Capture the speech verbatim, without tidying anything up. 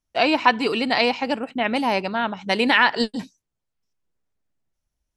اي حد يقول لنا اي حاجه نروح نعملها يا جماعه، ما احنا لينا عقل.